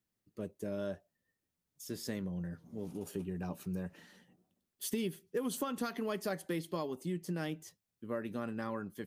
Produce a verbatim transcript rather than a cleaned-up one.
but uh, it's the same owner. We'll we'll figure it out from there. Steve, it was fun talking White Sox baseball with you tonight. We've already gone an hour and